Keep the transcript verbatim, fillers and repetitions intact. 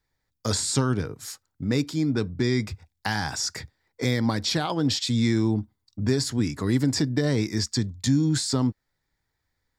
assertive, making the big ask. And my challenge to you this week or even today is to do some